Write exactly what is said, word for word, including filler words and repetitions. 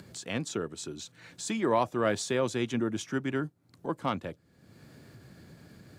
and services, see your authorized sales agent or distributor, or contact